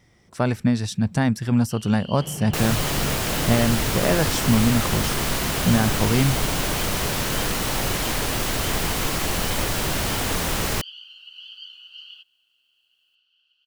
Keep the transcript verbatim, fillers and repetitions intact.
כבר לפני איזה שנתיים, צריכים לעשות אולי עוד סקר, בערך שמונים אחוז מהקוראים